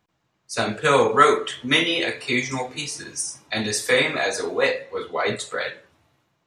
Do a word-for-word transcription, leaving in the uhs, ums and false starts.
Sempill wrote many occasional pieces, and his fame as a wit was widespread.